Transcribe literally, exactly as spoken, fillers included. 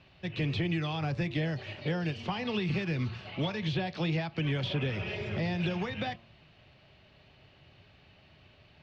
It continued on. I think, Aaron, Aaron, it finally hit him what exactly happened yesterday. And uh, way back